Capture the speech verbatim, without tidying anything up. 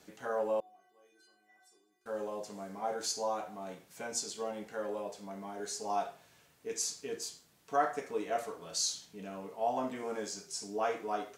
Parallel, my blade is running absolutely parallel to my miter slot. My fence is running parallel to my miter slot. It's it's practically effortless. You know, all I'm doing is it's light, light